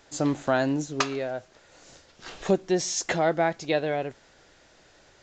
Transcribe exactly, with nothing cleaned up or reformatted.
some friends. We uh, put this car back together out of